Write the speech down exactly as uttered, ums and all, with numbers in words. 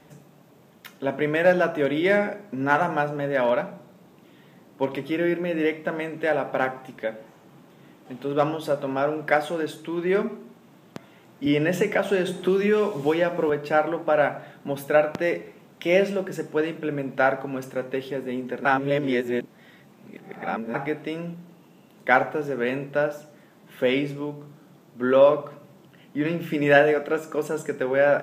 La primera es la teoría, nada más media hora, porque quiero irme directamente a la práctica. Entonces vamos a tomar un caso de estudio y en ese caso de estudio voy a aprovecharlo para mostrarte qué es lo que se puede implementar como estrategias de internet, marketing, cartas de ventas, Facebook, blog y una infinidad de otras cosas que te voy a